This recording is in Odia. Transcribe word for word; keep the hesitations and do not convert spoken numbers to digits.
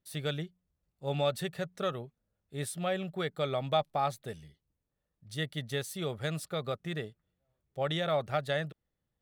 ଆସିଗଲି ଓ ମଝି କ୍ଷେତ୍ରରୁ ଇସମାଇଲ୍‌ଙ୍କୁ ଏକ ଲମ୍ବା ପାସ୍ ଦେଲି, ଯିଏକି ଜେସି ଓଭେନ୍ସଙ୍କ ଗତିରେ ପଡ଼ିଆର ଅଧା ଯାଏଁ